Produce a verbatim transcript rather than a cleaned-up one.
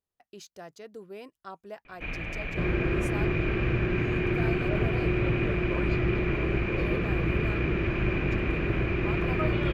इश्टाचे धुवेन आपल्या आज्जेच्या जल्मदिसाक गीत गायलें खरें, पूण आपूण बरें गायलें ना हाची तूं म्हणपाक लागला तें.